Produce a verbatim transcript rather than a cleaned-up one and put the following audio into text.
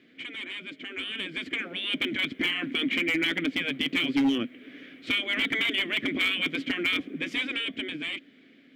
That has this turned on is this going to roll up into its power function. You're not going to see the details you want. So we recommend you recompile with this turned off. This is an optimization.